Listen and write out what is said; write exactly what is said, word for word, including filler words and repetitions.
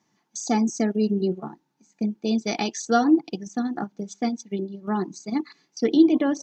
sensory neuron. It contains the axon, axon of the sensory neurons. Yeah? So in the dorsal